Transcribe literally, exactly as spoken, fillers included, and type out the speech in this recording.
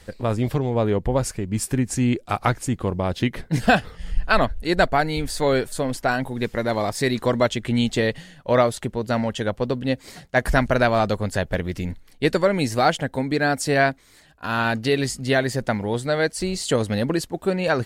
vás informovali o Považskej Bystrici a akcii Korbáčik. Áno, jedna pani v, svoj, v svojom stánku, kde predávala sérii Korbáčik, Kníte, Oravský Podzámolček a podobne, tak tam predávala dokonca aj pervitín. Je to veľmi zvláštna kombinácia a diali, diali sa tam rôzne veci, z čoho sme neboli spokojní, ale